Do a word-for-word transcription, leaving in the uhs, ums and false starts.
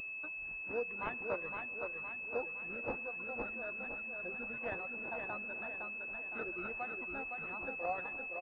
वो डिमांड कर रहे हैं। तो ये सब अपना हल्की फुल्की हल्की काम करना है। ये पार्ट यहाँ से ब्रॉड है।